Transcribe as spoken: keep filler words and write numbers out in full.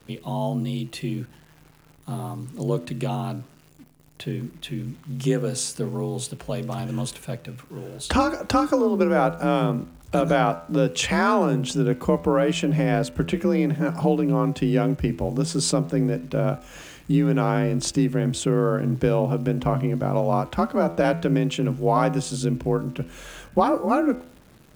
We all need to um, look to God to to give us the rules to play by, the most effective rules. Talk talk a little bit about um, about the challenge that a corporation has, particularly in holding on to young people. This is something that uh, you and I and Steve Ramseur and Bill have been talking about a lot. Talk about that dimension of why this is important. To, why why do